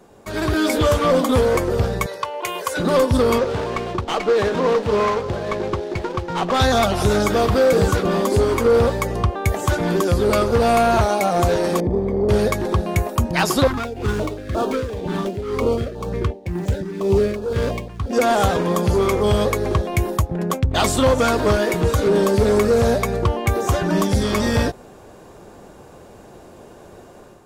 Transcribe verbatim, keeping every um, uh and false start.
This one no grow, no grow. I be no grow. I buy a share, my baby no grow. No grow. That's so my baby no grow. Yeah, no grow. That's so my baby.